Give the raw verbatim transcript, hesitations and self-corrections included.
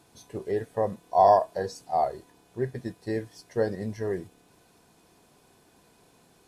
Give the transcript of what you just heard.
to ill from R S I, repetitive strain injury.